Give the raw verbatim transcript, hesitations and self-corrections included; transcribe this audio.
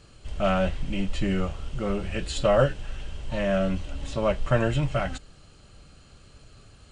I need to go hit start and select printers and fax.